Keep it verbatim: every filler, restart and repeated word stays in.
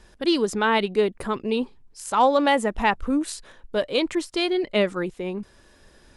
But he was mighty good company, solemn as a papoose, but interested in everything.